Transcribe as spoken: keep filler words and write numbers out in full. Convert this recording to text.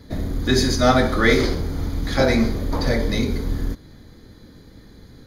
This is not a great cutting technique.